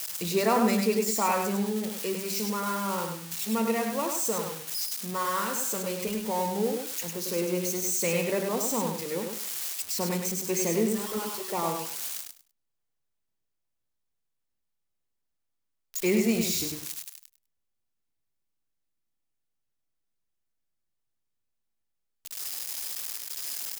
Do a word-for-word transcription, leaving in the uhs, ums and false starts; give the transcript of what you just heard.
geralmente eles fazem, um, existe uma, uma graduação, mas também tem como a pessoa exercer sem graduação, entendeu? Somente se especializando e tal. Existe.